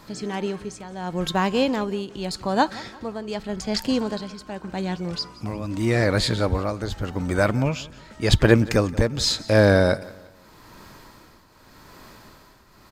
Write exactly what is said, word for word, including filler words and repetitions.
Concessionari oficial de Volkswagen, Audi i Skoda. Molt bon dia, Francesc, i moltes gràcies per acompanyar-nos. Molt bon dia, gràcies a vosaltres per convidar-nos i esperem que el temps... Eh...